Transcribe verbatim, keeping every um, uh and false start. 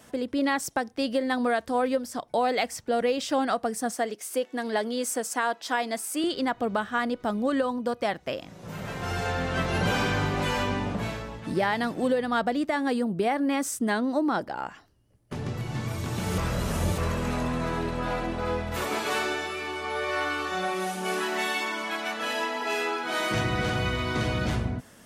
Pilipinas pagtigil ng moratorium sa oil exploration o pagsasaliksik ng langis sa South China Sea inaprubahan ni Pangulong Duterte. Yan ang ulo ng mga balita ngayong Biyernes ng umaga.